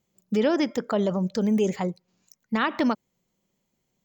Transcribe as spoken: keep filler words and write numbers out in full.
விரோதித்து கொள்ளவும் துணிந்தீர்கள். நாட்டு மக்